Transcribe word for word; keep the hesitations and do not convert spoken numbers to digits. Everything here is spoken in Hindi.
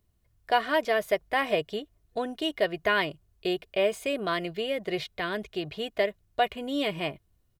कहा जा सकता है कि, उनकी कविताएँ, एक ऐसे मानवीय दृष्टांत के भीतर, पठनीय हैं